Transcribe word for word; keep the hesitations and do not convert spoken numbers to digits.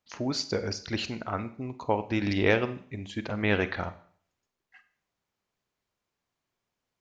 Fuß der östlichen Anden-Kordilleren in Südamerika.